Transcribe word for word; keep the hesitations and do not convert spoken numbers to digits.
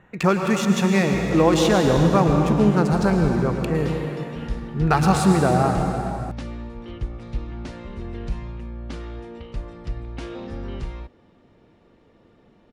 결투 신청에 러시아 연방우주공사 사장이 이렇게 나섰습니다.